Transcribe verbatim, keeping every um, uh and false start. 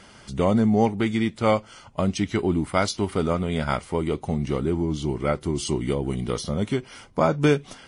دان مرغ بگیرید تا آنچه که علوفه است و فلان و این حرفا یا کنجاله و ذرت و سویا و این داستانا که باید به